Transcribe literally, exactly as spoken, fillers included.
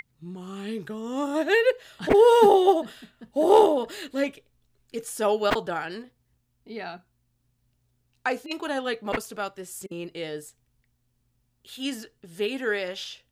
My God. Oh, oh, like, it's so well done. Yeah. I think what I like most about this scene is he's Vader-ish